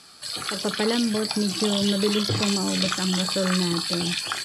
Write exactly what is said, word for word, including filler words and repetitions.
pagpapalambot, medyo mabilis pong maubos ang gasol natin.